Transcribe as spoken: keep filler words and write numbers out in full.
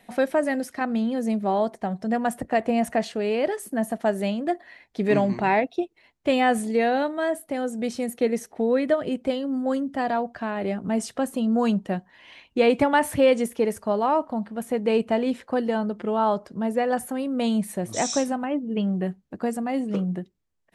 Foi fazendo os caminhos em volta, tá? Então tem umas, tem as cachoeiras nessa fazenda, que virou um Uhum. parque, tem as lhamas, tem os bichinhos que eles cuidam e tem muita araucária, mas tipo assim, muita. E aí tem umas redes que eles colocam que você deita ali e fica olhando pro alto, mas elas são imensas. É a Nossa. coisa mais linda, a coisa mais linda.